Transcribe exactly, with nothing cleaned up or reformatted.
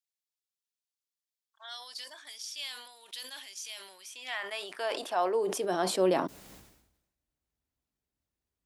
啊，我觉得很羡慕，真的很羡慕新西兰的一个一条路基本上修两